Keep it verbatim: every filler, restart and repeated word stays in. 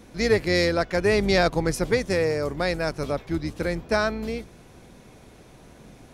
Dire che l'Accademia, come sapete, ormai è nata da più di trenta anni.